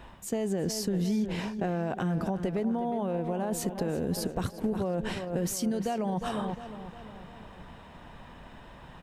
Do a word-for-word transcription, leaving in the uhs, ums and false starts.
seize se vit euh, un grand événement, euh, voilà, cette, euh, ce parcours euh, synodal en...